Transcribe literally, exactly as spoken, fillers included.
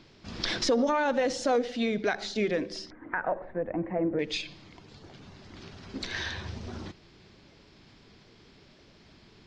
So why are there so few black students at Oxford and Cambridge?